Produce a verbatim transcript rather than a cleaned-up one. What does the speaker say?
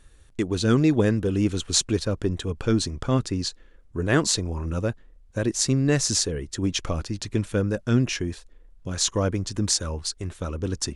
It was only when believers were split up into opposing parties, renouncing one another, that it seemed necessary to each party to confirm their own truth by ascribing to themselves infallibility.